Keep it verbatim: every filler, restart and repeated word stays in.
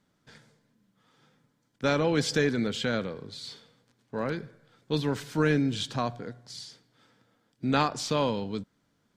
that always stayed in the shadows, right? Those were fringe topics. Not so with